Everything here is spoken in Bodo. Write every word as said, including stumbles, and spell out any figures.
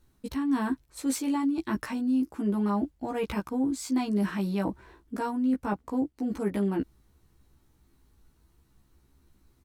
बिथाङा सुशीलानि आखाइनि खुन्दुङाव अरायथाखौ सिनायनो हायैयाव गावनि पापखौ बुंफोरदोंमोन।